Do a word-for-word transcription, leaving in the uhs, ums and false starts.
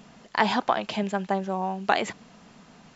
I help out in camp sometimes lor but it's